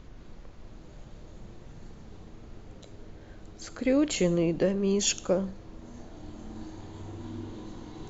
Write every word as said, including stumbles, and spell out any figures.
скрюченый домишко